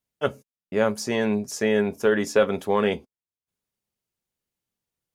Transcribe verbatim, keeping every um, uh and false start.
Yeah, I'm seeing seeing thirty-seven twenty.